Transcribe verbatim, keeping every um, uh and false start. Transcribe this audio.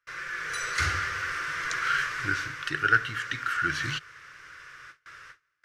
Das ist relativ dickflüssig.